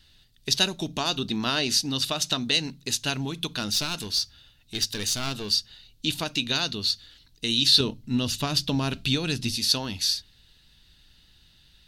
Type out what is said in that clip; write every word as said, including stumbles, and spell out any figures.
Estar ocupado demais nos faz também estar muito cansados, estressados e fatigados, e isso nos faz tomar piores decisões.